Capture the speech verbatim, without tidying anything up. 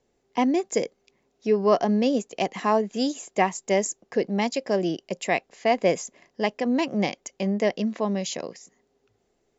admitted you were amazed at how these dusters could magically attract feathers like a magnet in the infomercials